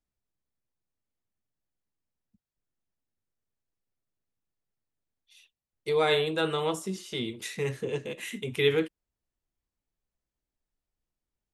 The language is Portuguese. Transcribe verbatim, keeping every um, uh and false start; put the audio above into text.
Eu ainda não assisti. Incrível.